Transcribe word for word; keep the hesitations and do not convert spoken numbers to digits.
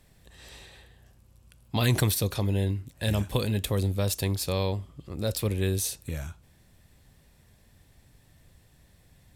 my income's still coming in, and yeah. I'm putting it towards investing. So that's what it is. Yeah.